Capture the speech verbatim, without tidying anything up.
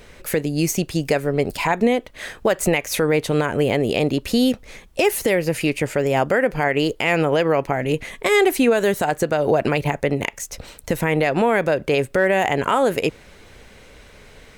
For the U C P government cabinet, what's next for Rachel Notley and the N D P, if there's a future for the Alberta Party and the Liberal Party, and a few other thoughts about what might happen next. To find out more about Dave Burda and all of A